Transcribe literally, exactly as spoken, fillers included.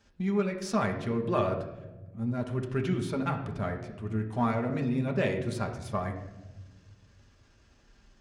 You will excite your blood, and that would produce an appetite it would require a million a day to satisfy.